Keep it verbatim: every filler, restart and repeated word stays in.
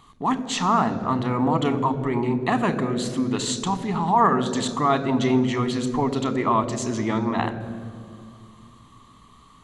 What child under a modern upbringing ever goes through the stuffy horrors described in James Joyce's Portrait of the Artist as a Young Man?